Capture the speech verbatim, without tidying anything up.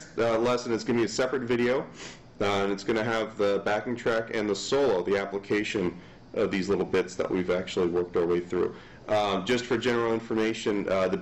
uh, lesson is going to be a separate video, uh, and it's going to have the backing track and the solo, the application of these little bits that we've actually worked our way through. Um, just for general information, uh, the